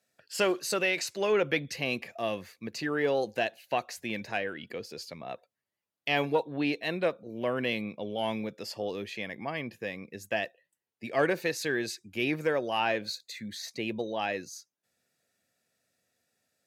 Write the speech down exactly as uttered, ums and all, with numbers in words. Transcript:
So so they explode a big tank of material that fucks the entire ecosystem up. And what we end up learning along with this whole oceanic mind thing is that the artificers gave their lives to stabilize